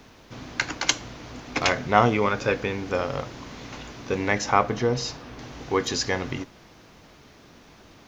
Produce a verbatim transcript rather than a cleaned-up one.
Alright, now you want to type in the the next hop address, which is going to be